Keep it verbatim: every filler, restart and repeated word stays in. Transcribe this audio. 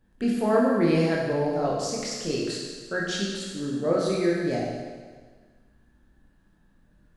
Before Maria had rolled out six cakes, her cheeks grew rosier yet.